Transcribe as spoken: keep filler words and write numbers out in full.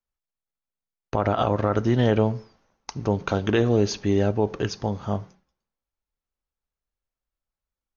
Para ahorrar dinero, Don Cangrejo despide a Bob Esponja.